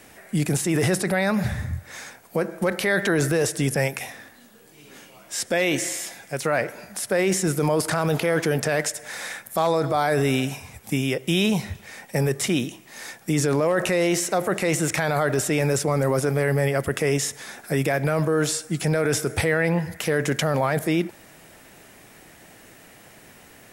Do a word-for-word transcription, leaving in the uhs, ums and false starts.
You can see the histogram. What, what character is this, do you think? Space. That's right. Space is the most common character in text, followed by the, the E and the T. These are lowercase. Uppercase is kind of hard to see in this one. There wasn't very many uppercase. Uh, you got numbers. You can notice the pairing, carriage return line feed.